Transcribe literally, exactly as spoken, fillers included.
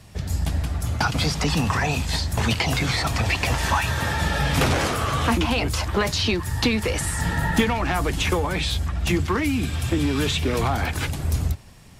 I'm just digging graves. We can do something. We can fight. I can't let you do this. You don't have a choice. You breathe and you risk your life.